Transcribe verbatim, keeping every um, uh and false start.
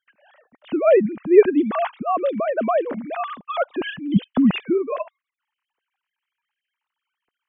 Zweitens wäre die Maßnahme meiner Meinung nach praktisch nicht durchführbar.